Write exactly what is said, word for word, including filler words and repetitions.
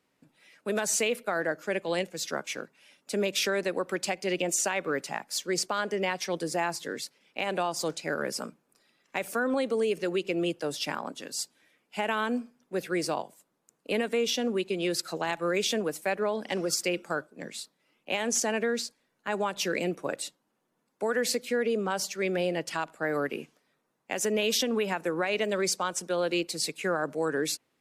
We must safeguard our critical infrastructure to make sure that we're protected against cyber attacks, respond to natural disasters, and also terrorism. I firmly believe that we can meet those challenges head-on with resolve. Innovation, we can use collaboration with federal and with state partners. And, Senators, I want your input. Border security must remain a top priority. As a nation, we have the right and the responsibility to secure our borders,